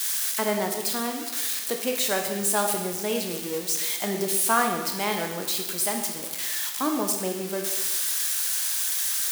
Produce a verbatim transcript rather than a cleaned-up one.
At another time, the picture of himself in his later years and the defiant manner in which he presented it almost made me re-